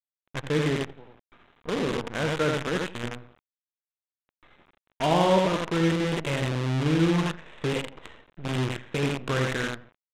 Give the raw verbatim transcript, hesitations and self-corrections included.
Okay. Oh, that's that bridge. All upgraded and new fit the Fate Breaker